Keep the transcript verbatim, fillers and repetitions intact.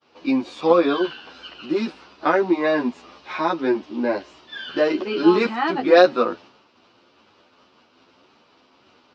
in soil, these army ants haven't nests. They, they live together.